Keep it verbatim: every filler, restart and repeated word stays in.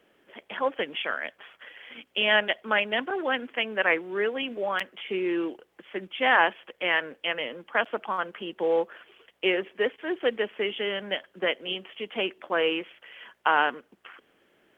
health insurance. And my number one thing that I really want to suggest and, and impress upon people is this is a decision that needs to take place um,